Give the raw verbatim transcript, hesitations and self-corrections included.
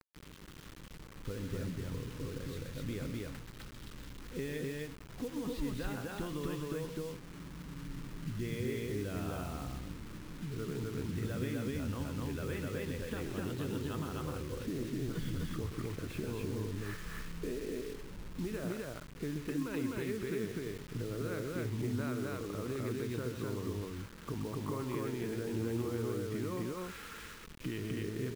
Frente Amplio Progresista. Bien, bien. Eh, ¿Cómo se da todo esto de la de la venta, ¿no? De la venta, de la estafa, no se llama la marca. Mira, mira, el tema I P F, la verdad que es muy largo, habría que empezar con Mosconi en el año mil novecientos veintidós, que es